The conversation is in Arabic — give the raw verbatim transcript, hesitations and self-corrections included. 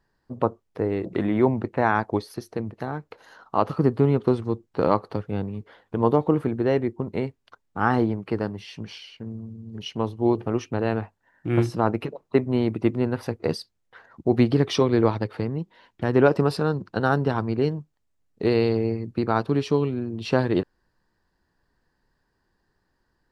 تظبط اليوم بتاعك والسيستم بتاعك، اعتقد الدنيا بتظبط اكتر يعني. الموضوع كله في البداية بيكون ايه، عايم كده، مش مش مش مظبوط، ملوش ملامح. امم. بس بعد كده بتبني بتبني لنفسك اسم، وبيجي لك شغل لوحدك، فاهمني؟ يعني دلوقتي مثلا انا عندي عميلين إيه، بيبعتوا لي شغل شهري